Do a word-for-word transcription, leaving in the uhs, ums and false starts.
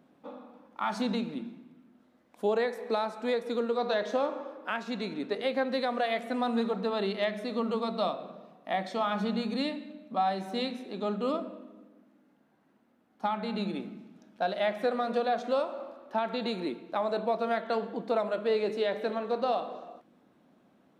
আশি degree four x plus two x equal to কত একশো আশি ডিগ্রি। তো এখান থেকে আমরা এক্স এর মান বের করতে পারি এক্স ইকুয়াল টু কত একশো আশি degree by six equal to thirty degree. তাহলে এক্স এর মান চলে আসলো থার্টি ডিগ্রি। আমাদের প্রথমে একটা উত্তর আমরা পেয়ে গেছি, এক্স এর মান কত